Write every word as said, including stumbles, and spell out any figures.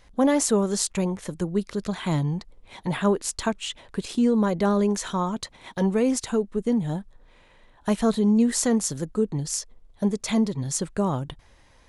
When I saw the strength of the weak little hand, and how its touch could heal my darling's heart and raised hope within her, I felt a new sense of the goodness and the tenderness of God.